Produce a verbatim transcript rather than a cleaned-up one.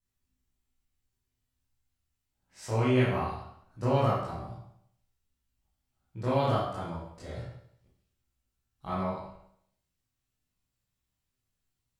そういえば、どうだったの？どうだったのって？あの、